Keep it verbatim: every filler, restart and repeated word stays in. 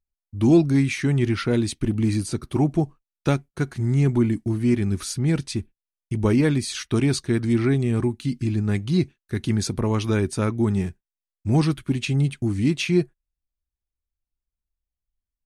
долго еще не решались приблизиться к трупу, так как не были уверены в смерти и боялись, что резкое движение руки или ноги, какими сопровождается агония, может причинить увечье